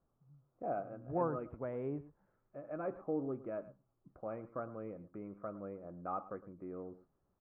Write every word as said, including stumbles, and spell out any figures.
yeah, and, worst and like, ways. And I totally get playing friendly and being friendly and not breaking deals.